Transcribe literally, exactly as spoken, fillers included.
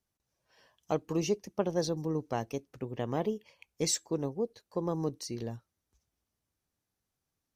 El projecte per desenvolupar aquest programari és conegut com a Mozilla.